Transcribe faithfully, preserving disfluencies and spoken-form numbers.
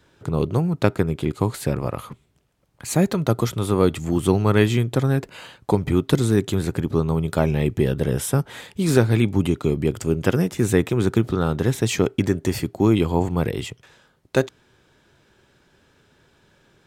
як на одному, так і на кількох серверах. Сайтом також називають вузол мережі інтернет, комп'ютер, за яким закріплена унікальна ай пі-адреса, і взагалі будь-який об'єкт в інтернеті, за яким закріплена адреса, що ідентифікує його в мережі. Та